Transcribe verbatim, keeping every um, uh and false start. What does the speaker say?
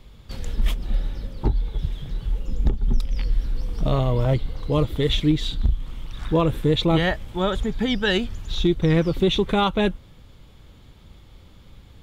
Oh, hey, what a fish, Reese. What a fish, lad. Yeah, well, it's my P B. Superb official carpet.